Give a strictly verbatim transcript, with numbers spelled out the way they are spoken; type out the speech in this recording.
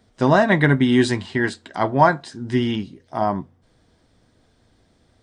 The line I'm going to be using here is I want the um,